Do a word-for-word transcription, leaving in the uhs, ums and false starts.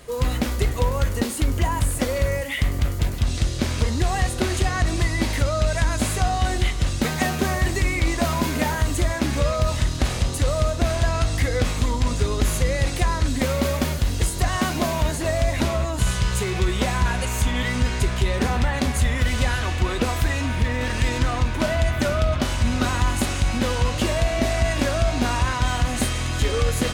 De orden sin placer, por no escuchar mi corazón, me he perdido un gran tiempo. Todo lo que pudo ser cambió. Estamos lejos. Te voy a decir, no te quiero mentir. Ya no puedo fingir y no puedo más. No quiero más. Yo sé